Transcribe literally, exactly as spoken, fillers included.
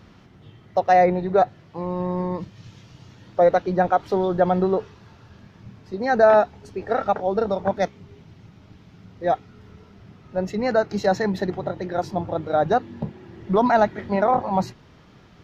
Atau kayak ini juga, hmm, Toyota Kijang kapsul zaman dulu. Sini ada speaker, cup holder, door pocket. Ya. Dan sini ada kisi A C yang bisa diputar tiga ratus enam puluh derajat. Belum electric mirror, masih